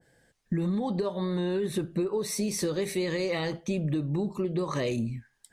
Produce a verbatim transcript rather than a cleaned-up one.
Le mot dormeuse peut aussi se référer à un type de boucle d'oreille.